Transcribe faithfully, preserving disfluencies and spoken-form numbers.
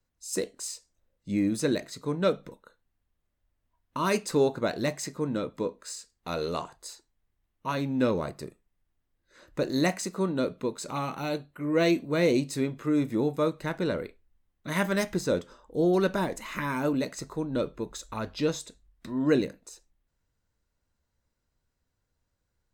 six. Use a lexical notebook. I talk about lexical notebooks a lot. I know I do. But lexical notebooks are a great way to improve your vocabulary. I have an episode all about how lexical notebooks are just brilliant.